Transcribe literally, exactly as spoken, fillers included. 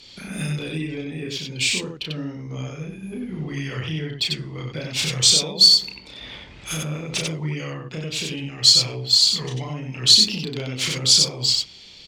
and that even if in the short term uh, we are here to uh, benefit ourselves, uh, that we are benefiting ourselves or wanting or seeking to benefit ourselves